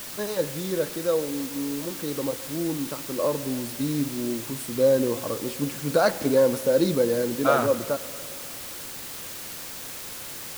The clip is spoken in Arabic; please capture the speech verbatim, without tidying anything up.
مية كبيرة كده، وممكن يبقى مدفون تحت الأرض وزبيب وفول سوداني وحرق، مش مش متأكد يعني، بس تقريبا يعني دي الأجواء اه بتاعته.